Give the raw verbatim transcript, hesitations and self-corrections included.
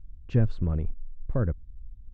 Jeff's money, part of